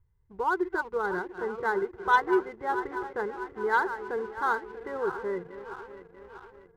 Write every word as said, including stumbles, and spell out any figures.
बौद्ध सब द्वारा संचालित पाली विद्यापीठ सन न्यास संस्थान सेहो छै।